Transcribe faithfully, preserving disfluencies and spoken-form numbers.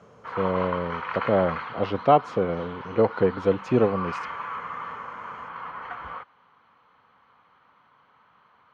э, такая ажитация, легкая экзальтированность.